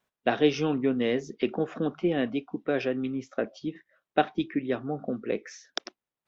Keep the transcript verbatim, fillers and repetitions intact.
La région lyonnaise est confrontée à un découpage administratif particulièrement complexe.